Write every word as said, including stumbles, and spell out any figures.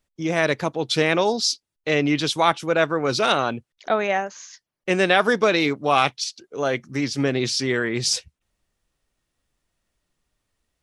you had a couple channels and you just watched whatever was on. Oh, yes. And then everybody watched like these mini series.